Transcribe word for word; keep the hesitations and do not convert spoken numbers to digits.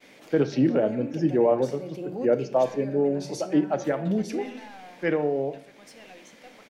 Pero sí, realmente si yo hago en retrospectiva, yo estaba haciendo, un- o sea, eh, hacía mucho, pero